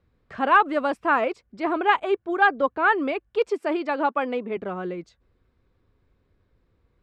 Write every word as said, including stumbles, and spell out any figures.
खराब व्यवस्था अछि जे हमरा एहि पूरा दोकानमे किछु सही जगह पर नहि भेटि रहल अछि।